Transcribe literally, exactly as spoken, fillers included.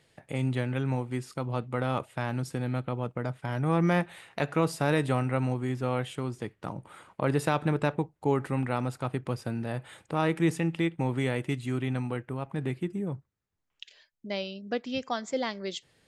In general movies का बहुत बड़ा फ़ैन हूँ, सिनेमा का बहुत बड़ा फ़ैन हूँ, और मैं अक्रॉस सारे जॉनरा मूवीज़ और शोज़ देखता हूँ। और जैसे आपने बताया आपको कोर्ट रूम ड्रामास काफ़ी पसंद है, तो आ एक रिसेंटली एक मूवी आई थी ज्यूरी नंबर टू, आपने देखी थी वो? नहीं, बट ये कौन से लैंग्वेज